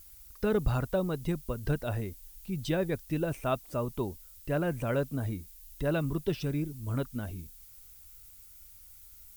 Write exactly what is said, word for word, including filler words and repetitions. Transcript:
तर भारतामध्ये पद्धत आहे की ज्या व्यक्तीला साप चावतो त्याला जाळत नाही, त्याला मृतशरीर म्हणत नाही.